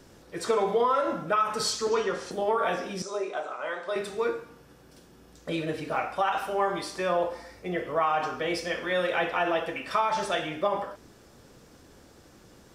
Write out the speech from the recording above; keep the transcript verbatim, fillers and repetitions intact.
It's going to, one, not destroy your floor as easily as iron plates would. Even if you got a platform, you still, in your garage or basement, really, I, I like to be cautious. I use bumper.